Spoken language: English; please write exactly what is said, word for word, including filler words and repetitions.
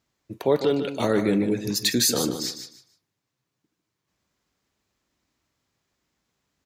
in Portland, Oregon with his two sons.